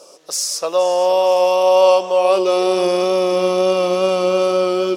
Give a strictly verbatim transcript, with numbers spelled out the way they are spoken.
السلام على